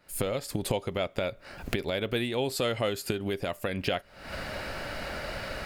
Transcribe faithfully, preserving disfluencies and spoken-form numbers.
first. We'll talk about that a bit later. But he also hosted with our friend Jack